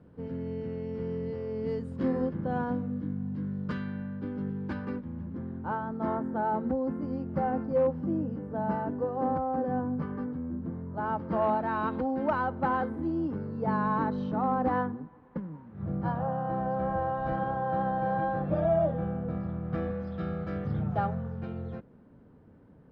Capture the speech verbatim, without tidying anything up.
Escuta a nossa música que eu fiz agora. Lá fora a rua vazia chora. Ah, yeah. Então